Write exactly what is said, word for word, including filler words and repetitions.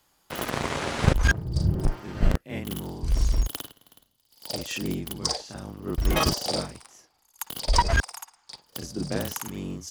They are animals. Each leaf or sound replaces sight as the best means